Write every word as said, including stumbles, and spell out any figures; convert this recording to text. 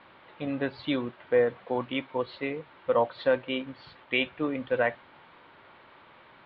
In the suite where Cody Posey, Rockstar Games, Take-Two Interactive